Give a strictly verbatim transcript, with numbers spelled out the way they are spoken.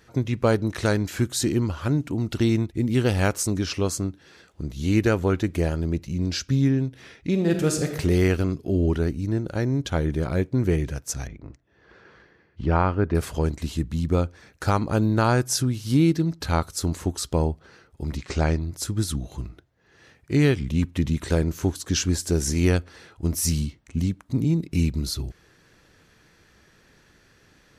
die beiden kleinen Füchse im Handumdrehen in ihre Herzen geschlossen, und jeder wollte gerne mit ihnen spielen, ihnen etwas erklären oder ihnen einen Teil der alten Wälder zeigen. Jahre, der freundliche Biber, kam an nahezu jedem Tag zum Fuchsbau, um die Kleinen zu besuchen. Er liebte die kleinen Fuchsgeschwister sehr, und sie liebten ihn ebenso.